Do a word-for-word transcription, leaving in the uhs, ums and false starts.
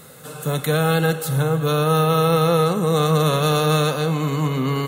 فكانت هباء